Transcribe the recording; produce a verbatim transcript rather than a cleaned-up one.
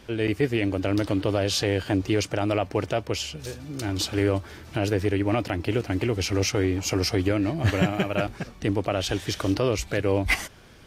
El edificio y encontrarme con todo ese gentío esperando a la puerta, pues eh, me han salido ganas de decir, oye, bueno, tranquilo, tranquilo, que solo soy, solo soy yo, ¿no? Habrá, habrá tiempo para selfies con todos, pero...